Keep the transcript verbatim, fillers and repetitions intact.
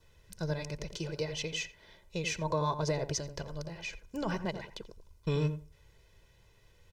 Az a rengeteg kihagyás és, és maga az elbizonytalanodás. No, hát meglátjuk. Hmm.